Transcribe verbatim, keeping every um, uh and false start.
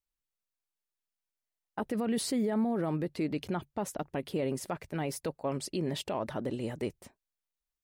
Att det var Lucia morgon betydde knappast att parkeringsvakterna i Stockholms innerstad hade ledigt.